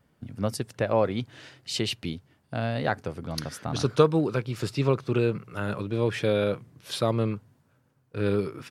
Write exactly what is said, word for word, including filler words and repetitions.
W nocy w teorii się śpi. Jak to wygląda w Stanach? To, to był taki festiwal, który odbywał się w samym